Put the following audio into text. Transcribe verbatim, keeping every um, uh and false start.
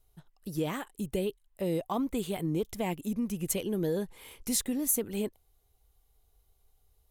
jer i dag øh, om det her netværk i den digitale nomade, det skyldes simpelthen,